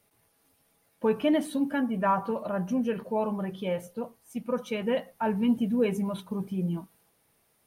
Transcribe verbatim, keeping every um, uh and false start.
Poiché nessun candidato raggiunge il quorum richiesto, si procede al ventiduesimo scrutinio.